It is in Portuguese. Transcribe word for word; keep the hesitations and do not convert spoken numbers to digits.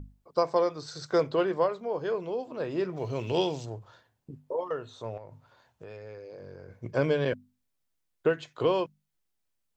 Eu tava falando desses cantores, vários morreu novo, né? Ele morreu novo, Orson, é, Eminem, Kurt Cobain.